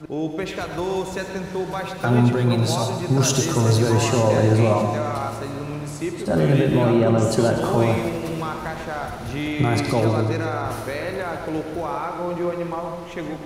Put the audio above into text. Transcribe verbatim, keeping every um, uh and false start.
O pescador se atentou bastante I'm bringing some mustard colours very shortly as well. Just adding a bit more yellow to that colour. Nice golden.